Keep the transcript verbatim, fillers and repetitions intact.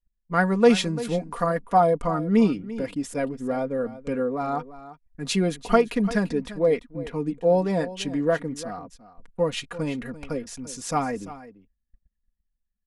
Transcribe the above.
My relations won't cry fie upon me, Becky said with rather a bitter laugh, and she was quite contented to wait until the old aunt should be reconciled before she claimed her place in society.